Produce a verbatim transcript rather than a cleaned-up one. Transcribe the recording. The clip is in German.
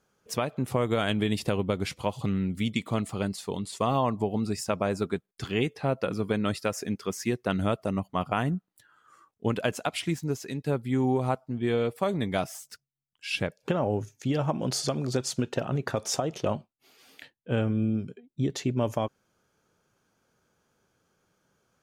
zweiten Folge ein wenig darüber gesprochen, wie die Konferenz für uns war und worum sich dabei so gedreht hat. Also wenn euch das interessiert, dann hört da noch mal rein. Und als abschließendes Interview hatten wir folgenden Gast, Shep. Genau, wir haben uns zusammengesetzt mit der Annika Zeitler. Ähm, ihr Thema war